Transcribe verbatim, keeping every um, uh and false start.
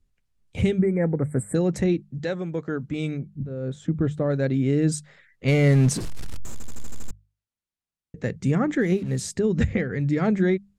him being able to facilitate, Devin Booker being the superstar that he is, and that DeAndre Ayton is still there, and DeAndre Ayton